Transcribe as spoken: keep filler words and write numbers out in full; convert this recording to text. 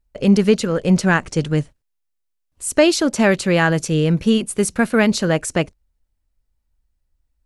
the individual interacted with. Spatial territoriality impedes this preferential expectation.